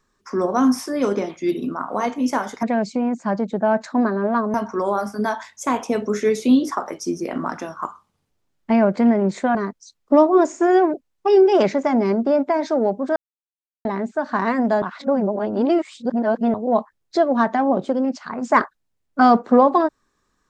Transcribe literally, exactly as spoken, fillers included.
普罗旺斯有点距离嘛，我还挺想去看这个薰衣草，就觉得充满了浪漫。普罗旺斯呢，夏天不是薰衣草的季节嘛，正好。哎呦，真的，你说呢？普罗旺斯它应该也是在南边，但是我不知道蓝色海岸的马路有没有，你那个许多听的听得过。这个话，待会儿我去给你查一下。呃，普罗旺